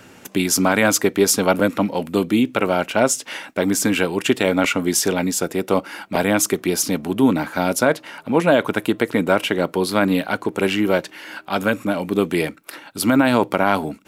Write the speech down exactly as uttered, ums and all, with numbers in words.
z mariánskej piesne v adventnom období, prvá časť, tak myslím, že určite aj v našom vysielaní sa tieto mariánske piesne budú nachádzať a možno aj ako taký pekný darček a pozvanie, ako prežívať adventné obdobie. Sme na jeho práhu.